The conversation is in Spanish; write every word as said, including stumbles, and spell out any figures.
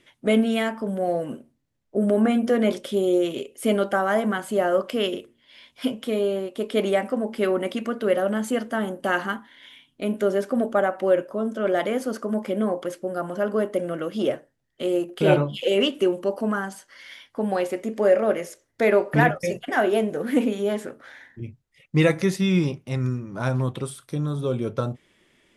venía como un momento en el que se notaba demasiado que, que, que querían como que un equipo tuviera una cierta ventaja. Entonces, como para poder controlar eso, es como que no, pues pongamos algo de tecnología eh, que Claro, evite un poco más como ese tipo de errores. Pero claro, mira que, siguen habiendo y eso. sí. Mira que si en, a nosotros que nos dolió tanto